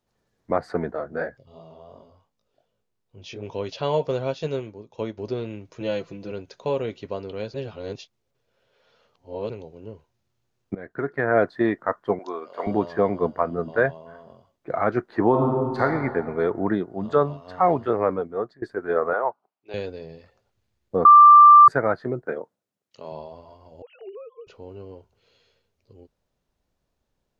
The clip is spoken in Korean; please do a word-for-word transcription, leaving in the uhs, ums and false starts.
맞습니다. 네. 아, 그럼 지금 거의 창업을 하시는 모- 거의 모든 분야의 분들은 특허를 기반으로 해서 가능한 어, 하는 거군요. 네, 그렇게 해야지 각종 그 정부 지원금 아, 받는데 아, 아주 기본 자격이 되는 거예요. 우리 운전, 차 아, 운전을 하면 면허증이 있어야 되잖아요. 네네. 어, 생각하시면 돼요. 아, 어, 전혀 너무